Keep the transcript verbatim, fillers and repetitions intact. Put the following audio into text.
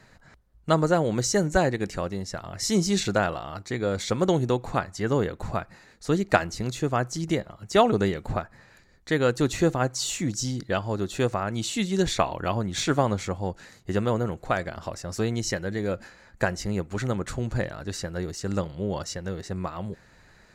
那么在我们现在这个条件下啊，信息时代了啊，这个什么东西都快，节奏也快，所以感情缺乏积淀啊，交流的也快，这个就缺乏蓄积，然后就缺乏你蓄积的少，然后你释放的时候也就没有那种快感，好像，所以你显得这个感情也不是那么充沛啊，就显得有些冷漠啊，显得有些麻木。